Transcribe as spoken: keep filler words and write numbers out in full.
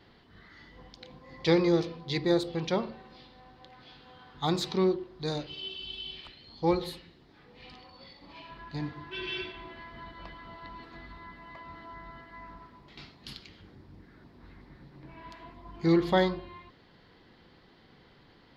turn your G P S printer, unscrew the holes, then you will find